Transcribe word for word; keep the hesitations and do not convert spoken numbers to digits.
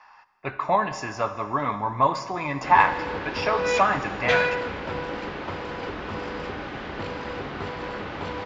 The cornices of the room were mostly intact, but showed signs of damage.